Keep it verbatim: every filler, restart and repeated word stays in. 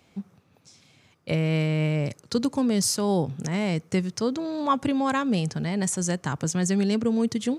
É, tudo começou, né, teve todo um aprimoramento, né, nessas etapas, mas eu me lembro muito de um